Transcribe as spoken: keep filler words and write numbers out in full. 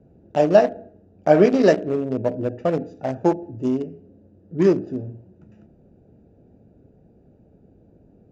I like, I really like learning about electronics. I hope they will too.